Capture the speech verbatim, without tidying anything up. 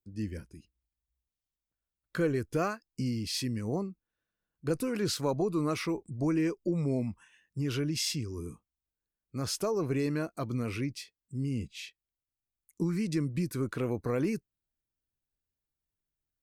девятый. Калета и Симеон готовили свободу нашу более умом, нежели силою. Настало время обнажить меч. Увидим битвы кровопролит,